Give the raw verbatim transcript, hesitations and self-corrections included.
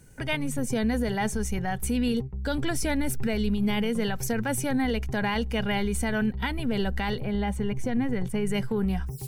Organizaciones de la sociedad civil, conclusiones preliminares de la observación electoral que realizaron a nivel local en las elecciones del seis de junio.